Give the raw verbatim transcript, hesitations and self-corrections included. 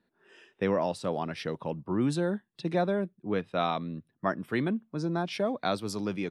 They were also on a show called Bruiser together with um, Martin Freeman was in that show, as was Olivia